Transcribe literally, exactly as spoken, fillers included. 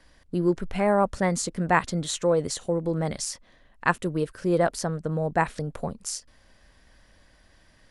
We will prepare our plans to combat and destroy this horrible menace, after we have cleared up some of the more baffling points.